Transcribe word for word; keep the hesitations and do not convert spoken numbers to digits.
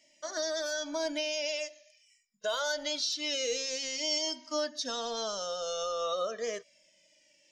हमने दानिश को छोड़